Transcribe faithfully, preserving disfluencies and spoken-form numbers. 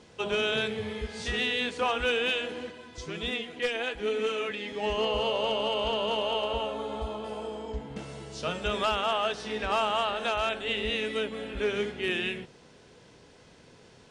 모든 시선을 주님께 드리고 전능하신 하나님을 느낄